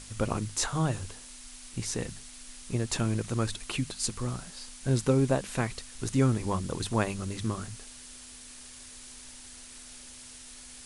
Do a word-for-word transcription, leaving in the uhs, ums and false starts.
"But I'm tired," he said, in a tone of the most acute surprise, as though that fact was the only one that was weighing on his mind.